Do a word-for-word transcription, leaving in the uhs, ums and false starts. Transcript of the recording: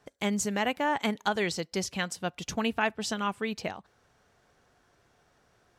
Enzymedica, and others at discounts of up to twenty-five percent off retail.